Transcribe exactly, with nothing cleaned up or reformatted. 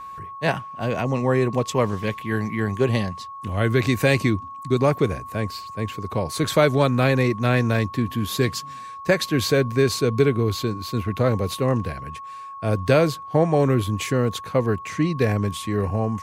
Yeah, I, I wouldn't worry whatsoever, Vic. You're you're in good hands. All right, Vicki, thank you. Good luck with that. Thanks. Thanks for the call. six five one, nine eight nine, nine two two six. Texter said this a bit ago, since, since we're talking about storm damage. Uh, does homeowners insurance cover tree damage to your home